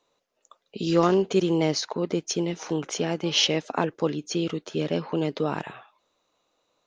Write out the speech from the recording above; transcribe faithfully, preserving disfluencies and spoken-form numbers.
Ion Tirinescu deține funcția de șef al poliției rutiere Hunedoara.